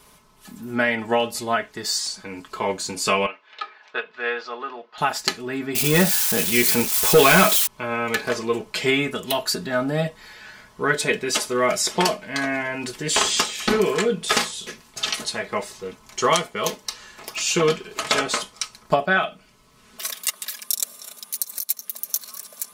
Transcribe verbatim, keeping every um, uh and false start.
main rods like this and cogs and so on, that there's a little plastic lever here that you can pull out. Um, it has a little key that locks it down there. Rotate this to the right spot and this should take off the drive belt, should just pop out.